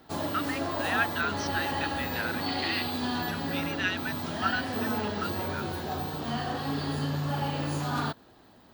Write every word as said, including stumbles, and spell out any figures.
हम एक नया डांस स्टाइल करने जा रहे हैं जो मेरी राय में तुम्हारा दिल लुभा देगा।